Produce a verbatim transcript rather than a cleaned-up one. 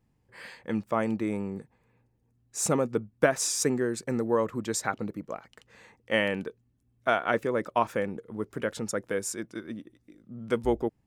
and finding some of the best singers in the world who just happen to be Black. And uh, I feel like often with productions like this, it, it, the vocal